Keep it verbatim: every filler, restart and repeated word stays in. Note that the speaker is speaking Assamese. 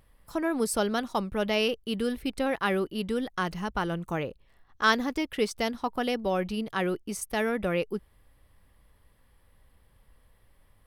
খনৰ মুছলমান সম্প্ৰদায়ে ঈদ উল ফিতৰ আৰু ঈদ উল আধা পালন কৰে, আনহাতে খ্ৰীষ্টানসকলে বৰদিন আৰু ইষ্টাৰৰ দৰে উৎ